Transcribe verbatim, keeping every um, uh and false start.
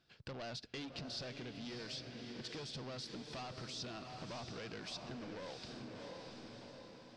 The last eight consecutive years, which goes to less than five percent of operators in the world.